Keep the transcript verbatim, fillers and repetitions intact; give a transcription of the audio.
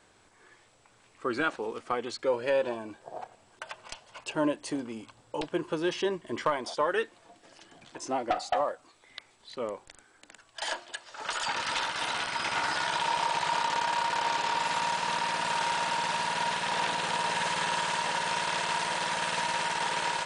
For example, if I just go ahead and turn it to the open position and try and start it, it's not going to start. So